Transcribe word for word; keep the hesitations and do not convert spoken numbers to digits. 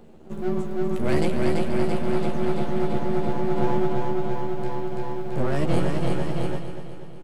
Ready? Ready? Ready? Ready? Ready?